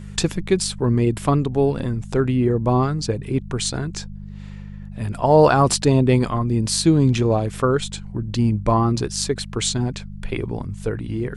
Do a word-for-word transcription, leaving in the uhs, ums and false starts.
Certificates were made fundable in thirty-year bonds at eight percent, and all outstanding on the ensuing July first were deemed bonds at six percent, payable in thirty years.